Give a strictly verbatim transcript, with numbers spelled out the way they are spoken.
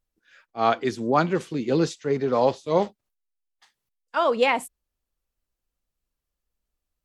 uh, is wonderfully illustrated also. Oh, yes.